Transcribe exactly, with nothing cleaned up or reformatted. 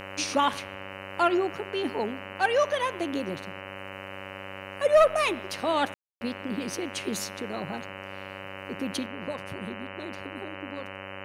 shot, or you could be hung, or you could have the guillotine. And your man thought beaten, he said, Jesus, you know what? If it didn't work for him, it might have worked.